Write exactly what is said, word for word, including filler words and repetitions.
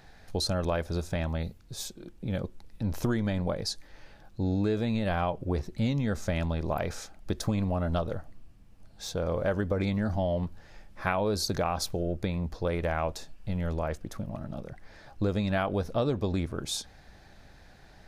Full-centered life as a family, you know, in three main ways. Living it out within your family life between one another. So everybody in your home, how is the gospel being played out in your life between one another? Living it out with other believers.